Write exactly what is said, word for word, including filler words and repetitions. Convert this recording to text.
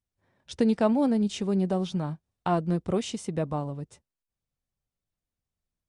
что никому она ничего не должна, а одной проще себя баловать.